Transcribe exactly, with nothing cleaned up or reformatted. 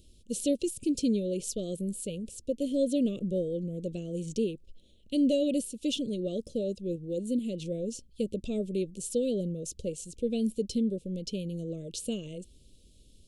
The surface continually swells and sinks, but the hills are not bold nor the valleys deep, and though it is sufficiently well clothed with woods and hedgerows, yet the poverty of the soil in most places prevents the timber from attaining a large size.